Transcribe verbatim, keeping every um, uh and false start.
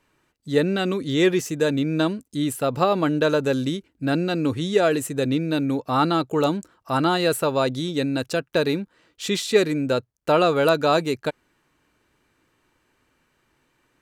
ಎನ್ನನು ಏರಿಸಿದ ನಿನ್ನಂ ಈ ಸಭಾಮಂಡಲದಲ್ಲಿ ನನ್ನನ್ನು ಹೀಯಾಳಿಸಿದ ನಿನ್ನನ್ನು ಆನಾಕುಳಂ ಅನಾಯಾಸವಾಗಿ ಎನ್ನ ಚಟ್ಟರಿಂ ಶಿಷ್ಯರಿಂದ ತಳವೆಳಗಾಗೆ